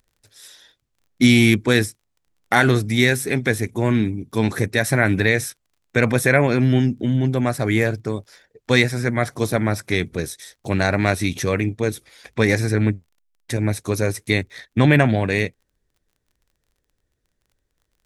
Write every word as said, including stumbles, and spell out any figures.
Y pues a los diez empecé con, con G T A San Andrés, pero pues era un, mun- un mundo más abierto, podías hacer más cosas más que pues con armas y shoring, pues podías hacer mu- muchas más cosas que no me enamoré.